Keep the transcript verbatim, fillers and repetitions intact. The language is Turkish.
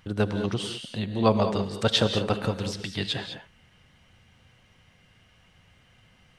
de buluruz. E, bulamadığımızda çadırda kalırız bir gece.